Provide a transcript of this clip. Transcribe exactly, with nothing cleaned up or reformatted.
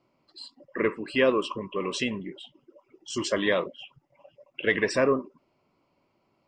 Refugiados junto a los indios, sus aliados, regresaron